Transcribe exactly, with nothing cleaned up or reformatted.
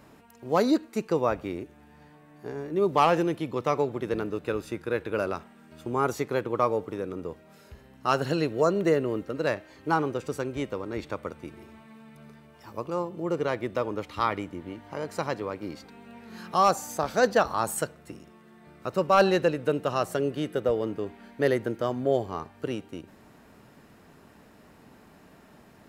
ವೈಯಕ್ತಿಕವಾಗಿ ನಿಮಗೆ ಭಾಳ ಜನಕ್ಕೆ ಈಗ ಗೊತ್ತಾಗೋಗ್ಬಿಟ್ಟಿದೆ ನಂದು ಕೆಲವು ಸೀಕ್ರೆಟ್ಗಳೆಲ್ಲ, ಸುಮಾರು ಸೀಕ್ರೆಟ್ ಗೊತ್ತಾಗೋಗ್ಬಿಟ್ಟಿದೆ ನಂದು. ಅದರಲ್ಲಿ ಒಂದೇನು ಅಂತಂದರೆ ನಾನೊಂದಷ್ಟು ಸಂಗೀತವನ್ನು ಇಷ್ಟಪಡ್ತೀನಿ. ಯಾವಾಗಲೂ ಹುಡುಗರಾಗಿದ್ದಾಗ ಒಂದಷ್ಟು ಹಾಡಿದ್ದೀವಿ, ಹಾಗಾಗಿ ಸಹಜವಾಗಿ ಇಷ್ಟ. ಆ ಸಹಜ ಆಸಕ್ತಿ ಅಥವಾ ಬಾಲ್ಯದಲ್ಲಿದ್ದಂತಹ ಸಂಗೀತದ ಒಂದು ಮೇಲೆ ಇದ್ದಂತಹ ಮೋಹ, ಪ್ರೀತಿ